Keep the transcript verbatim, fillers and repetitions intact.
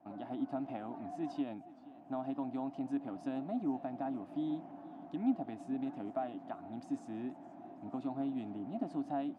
也係一團票五四千，然後係講用電子票證沒有半價優惠。今年特別是每條一百港元四十，唔過仲係原嚟呢個素材。